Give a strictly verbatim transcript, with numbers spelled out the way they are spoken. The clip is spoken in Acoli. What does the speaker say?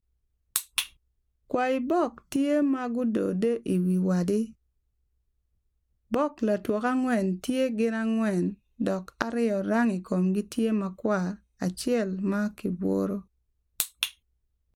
Kwai bok tye ma gudode i wi wadi. Bok latwok angwen tye gin angwen dok aryo rangi komgi tye makwar acel ma kiburu.